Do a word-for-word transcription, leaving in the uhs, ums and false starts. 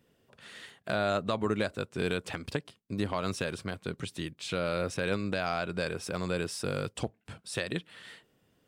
Da bør du lete etter Temptec. De har en serie som heter Prestige-serien. Det er deres, en av deres toppserier.